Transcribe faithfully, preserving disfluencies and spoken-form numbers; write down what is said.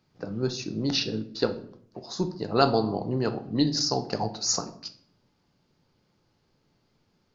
C'est à Monsieur Michel Piron pour soutenir l'amendement numéro mille cent quarante-cinq.